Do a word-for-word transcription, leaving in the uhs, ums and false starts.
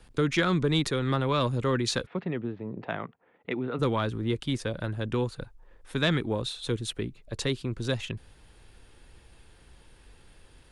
Though Joan, Benito and Manuel had already set foot in a Brazilian town, it was otherwise with Yaquita and her daughter. For them it was, so to speak, a taking possession.